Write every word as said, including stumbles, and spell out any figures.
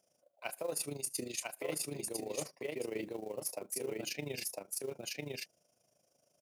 Осталось вынести лишь пять переговоров, первые переговоров, первые отношения, в отношении